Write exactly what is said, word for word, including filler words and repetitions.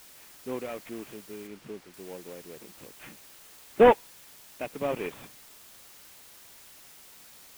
no doubt due to the influence of the World Wide Web and such. So, that's about it.